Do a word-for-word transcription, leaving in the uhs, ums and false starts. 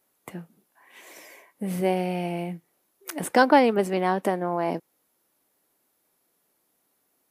טוב. זה... אז קודם כל אני מזמינה אותנו